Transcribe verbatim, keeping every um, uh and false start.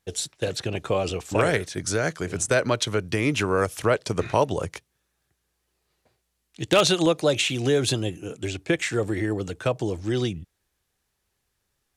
it's that's going to cause a fire. Right, exactly. If yeah. it's that much of a danger or a threat to the public. It doesn't look like she lives in a, there's a picture over here with a couple of really